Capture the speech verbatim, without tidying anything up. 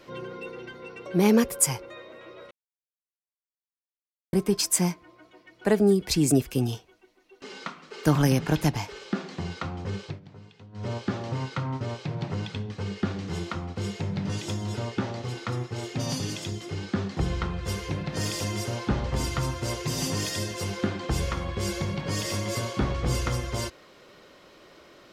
Mé matce. Kritičce, první příznivkyni. Tohle je pro tebe.